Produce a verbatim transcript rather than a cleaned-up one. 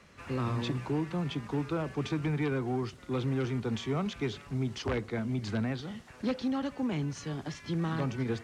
Gent culta, un xic culta. Potser et vindria de gust Les millors intencions, que és mig sueca, mig danesa. I a quina hora comença, estimat? Doncs mira,